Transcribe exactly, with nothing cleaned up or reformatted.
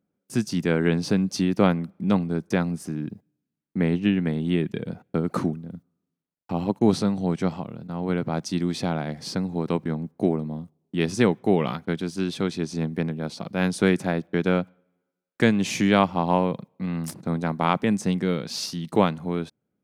自己的人生阶段弄得这样子没日没夜的，何苦呢？好好过生活就好了，然后为了把它记录下来，生活都不用过了吗？也是有过啦，可就是休息的时间变得比较少，但所以才觉得更需要好好，嗯，怎么讲，把它变成一个习惯，或者